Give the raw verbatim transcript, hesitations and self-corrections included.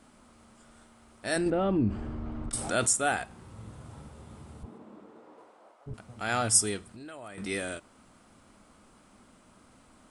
And, um, that's that. I honestly have no idea